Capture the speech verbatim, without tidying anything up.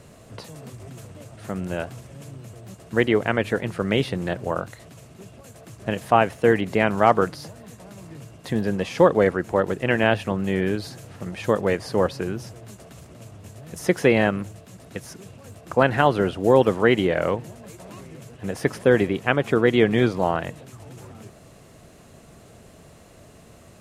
from the Radio Amateur Information Network. And at five thirty, Dan Roberts tunes in the Shortwave Report with international news from shortwave sources. At six a.m., it's Glenn Hauser's World of Radio. And at six thirty, the Amateur Radio Newsline.